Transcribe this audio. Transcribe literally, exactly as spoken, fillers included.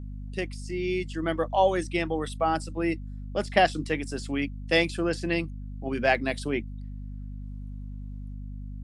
pick seeds. Remember, always gamble responsibly. Let's cash some tickets this week. Thanks for listening. We'll be back next week.